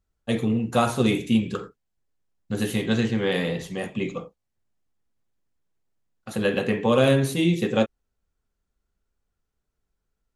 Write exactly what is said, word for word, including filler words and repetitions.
Hay como un caso distinto. No sé si, no sé si me, si me explico. O sea, la, la temporada en sí se trata